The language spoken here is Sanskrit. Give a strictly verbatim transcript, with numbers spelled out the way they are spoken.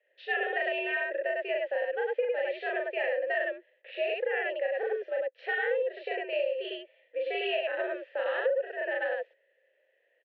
श्रमदलेन कृतस्य सर्वस्य परिश्रमस्य अनन्तरं क्षेत्राणि कथं स्वच्छानि दृश्यन्ते इति विषये अहं साधु प्रसन्नः अस्मि।